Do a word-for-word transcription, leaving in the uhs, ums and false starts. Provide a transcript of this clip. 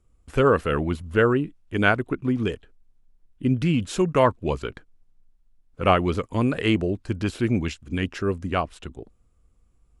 The thoroughfare was very inadequately lit. Indeed, so dark was it that I was unable to distinguish the nature of the obstacle.